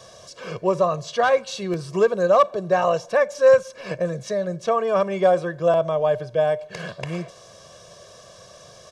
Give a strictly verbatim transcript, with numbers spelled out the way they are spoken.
was on strike. She was living it up in Dallas, Texas, and in San Antonio. How many of you guys are glad my wife is back? I mean,